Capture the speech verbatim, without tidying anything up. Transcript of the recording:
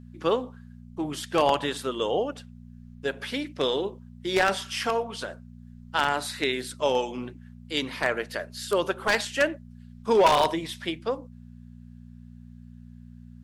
people whose God is the Lord, the people he has chosen as his own inheritance. So the question, who are these people?